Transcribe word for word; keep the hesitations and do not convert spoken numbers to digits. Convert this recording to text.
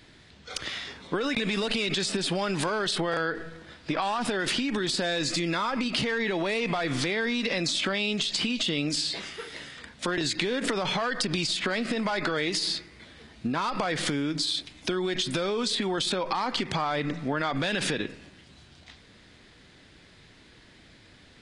We're really going to be looking at just this one verse where the author of Hebrews says, "Do not be carried away by varied and strange teachings, for it is good for the heart to be strengthened by grace, not by foods, through which those who were so occupied were not benefited."